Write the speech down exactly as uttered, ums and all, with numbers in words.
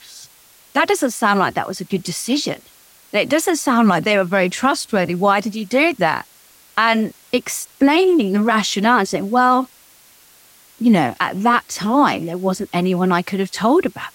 that doesn't sound like that was a good decision. It doesn't sound like they were very trustworthy. Why did you do that? And explaining the rationale and saying, well, you know, at that time, there wasn't anyone I could have told about